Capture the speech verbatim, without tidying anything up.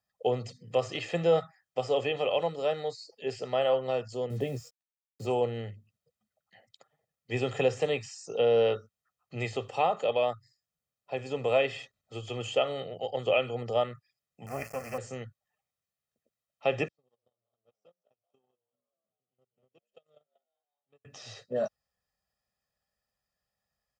Und was ich finde, was auf jeden Fall auch noch mit rein muss, ist in meinen Augen halt so ein Dings, so ein wie so ein Calisthenics, äh, nicht so Park, aber halt wie so ein Bereich, so so mit Stangen u und so allem drum und dran, wo ich dann die ganzen halt Dips mit Ja.